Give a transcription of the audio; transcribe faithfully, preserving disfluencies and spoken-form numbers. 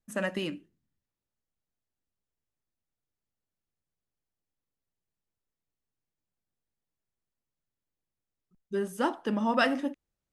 سنتين. بالظبط، ما هو بقى دي الفكرة.